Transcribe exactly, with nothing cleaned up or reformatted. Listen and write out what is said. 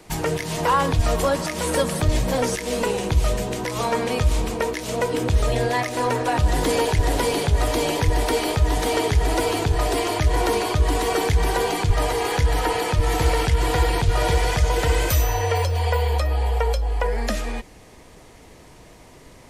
I know what's the fantasy. Only you feel like nobody.